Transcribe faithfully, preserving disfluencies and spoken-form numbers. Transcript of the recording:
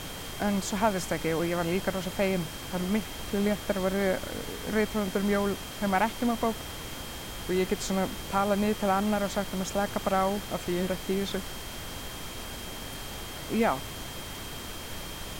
En svo hafðist ekki og ég var líka rosa fegin. Það er miklu léttar að vera rithöfundur um jól þegar maður er ekki með bók. Og ég get svona talað niður til annar og sagt að maður slaka bara á af því ég er ekki í þessu. Já.